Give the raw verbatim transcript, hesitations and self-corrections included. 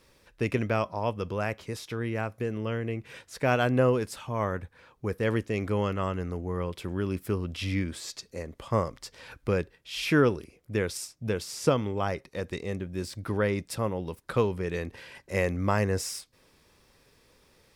thinking about all the Black history I've been learning. Scott, I know it's hard with everything going on in the world to really feel juiced and pumped, but surely there's there's some light at the end of this gray tunnel of COVID and and minus